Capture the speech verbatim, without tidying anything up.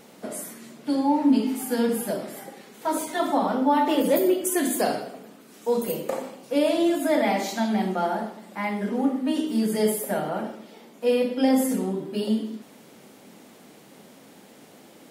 two mixed surds. First of all, what is a mixed surd? Okay, A is a rational number and root B is a surd. A plus root B